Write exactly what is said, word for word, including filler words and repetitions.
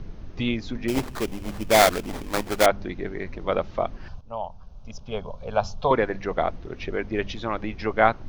ti suggerisco di visitarlo, di mezzo dato che, che vado a fare. No, ti spiego, è la storia del giocattolo, cioè per dire ci sono dei giocattoli